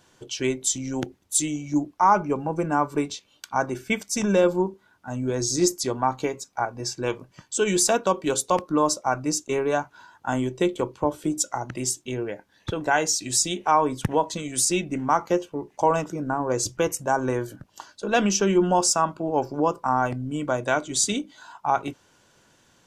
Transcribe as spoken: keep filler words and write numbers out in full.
trade till you till you have your moving average at the fifty level and you exit your market at this level. So you set up your stop loss at this area and you take your profits at this area. So guys, you see how it's working. You see the market currently now respects that level. So let me show you more sample of what I mean by that. You see uh, it